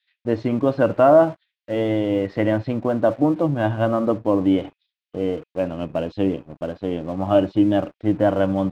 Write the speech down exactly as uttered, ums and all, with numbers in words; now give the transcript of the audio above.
de cinco acertadas, eh, serían cincuenta puntos, me vas ganando por diez. Eh, bueno, me parece bien, me parece bien. Vamos a ver si, me, si te remonto